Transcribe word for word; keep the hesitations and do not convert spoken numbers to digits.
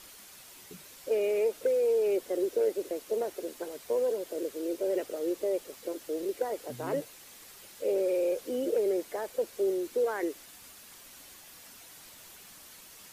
Este servicio de desinfección va a ser para todos los establecimientos de la provincia de gestión pública estatal. Uh-huh. eh, y en el caso puntual